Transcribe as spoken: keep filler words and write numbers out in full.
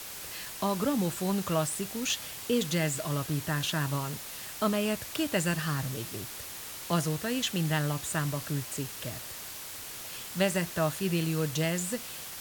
A Gramophon klasszikus és jazz alapításában, amelyet kétezer-háromig vitt. Azóta is minden lapszámba küld cikket. Vezette a Fidelio Jazz